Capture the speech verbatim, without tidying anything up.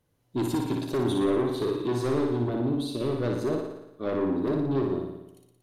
I tikkelt tamezwarut, iẓra iman-iw sɛiɣ azal ɣer umdan-nniḍen.